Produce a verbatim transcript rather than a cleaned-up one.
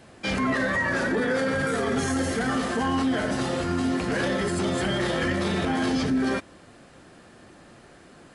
California.